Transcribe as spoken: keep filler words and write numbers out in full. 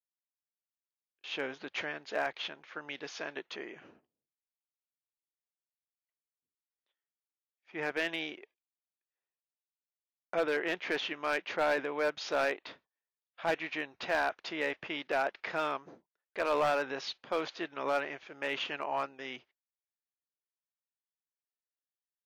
shows the transaction for me to send it to you. If you have any other interest, you might try the website hydrogen tap dot com. Got a lot of this posted and a lot of information on the